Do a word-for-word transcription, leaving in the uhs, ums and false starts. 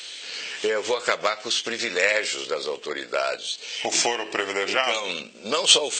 Eu vou acabar com os privilégios das autoridades. Ou foram privilegiados? Então, não só o